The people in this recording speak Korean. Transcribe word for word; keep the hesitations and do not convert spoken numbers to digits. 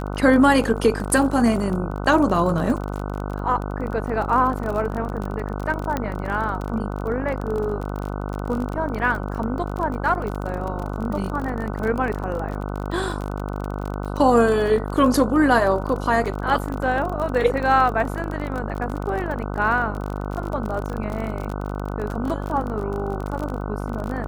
결말이 그렇게 극장판에는 따로 나오나요? 아, 그러니까 제가 아 제가 말을 잘못했는데 극장판이 아니라 본, 원래 그 본편이랑 감독판이 따로 있어요. 감독판에는 네. 결말이 달라요. 헐, 그럼 저 몰라요. 그거 봐야겠다. 아 진짜요? 어, 네, 제가 말씀드리면 약간 스포일러니까 한번 나중에 그 감독판으로 찾아서 보시면은